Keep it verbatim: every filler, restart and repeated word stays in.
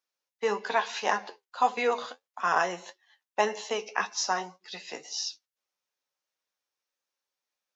Bywgraffiad cofiwch aedd Benthyg Atsain Griffiths.